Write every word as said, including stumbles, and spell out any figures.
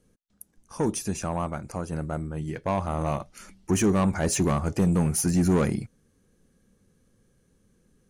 后期的小马版套件的版本也包含了不锈钢排气管和电动司机座椅。